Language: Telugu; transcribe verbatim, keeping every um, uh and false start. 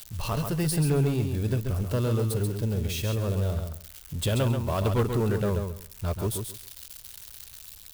భారతదేశంలోని వివిధ ప్రాంతాలలో జరుగుతున్న విషయాల వలన జనం బాధపడుతూ ఉండటం నాకు